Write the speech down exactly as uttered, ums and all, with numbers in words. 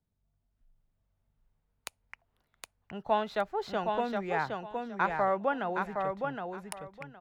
Nkɔmhyɛfo hyɛ nkɔm wie a, afɔrebɔ na wɔdzi twetwe.